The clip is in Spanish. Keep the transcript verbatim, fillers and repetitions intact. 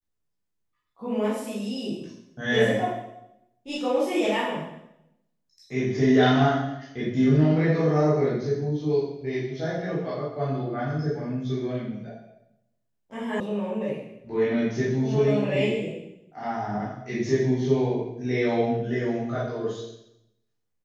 ¿Cómo así? Ese Eh, pa- ¿Y cómo se llama? él se llama, él tiene un nombre todo raro, pero él se puso, de, tú sabes que los papas cuando ganan se ponen un seudónimo, ¿verdad? Ajá, su nombre, Bueno, él se puso, como los dizque, reyes. ajá, él se puso León, León catorce.